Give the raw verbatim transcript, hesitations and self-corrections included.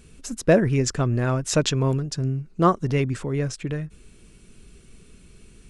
It's better he has come now at such a moment, and not the day before yesterday.